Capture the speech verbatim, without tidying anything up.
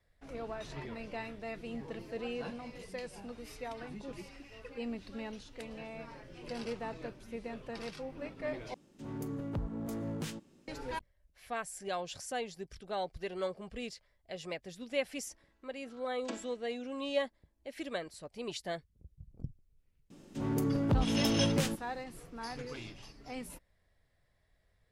Eu acho que ninguém deve interferir num processo negocial em curso, e muito menos quem é candidato a Presidente da República. Face aos receios de Portugal poder não cumprir as metas do déficit, Maria de Belém usou da ironia, afirmando-se otimista. Estão sempre a pensar em cenários... Em...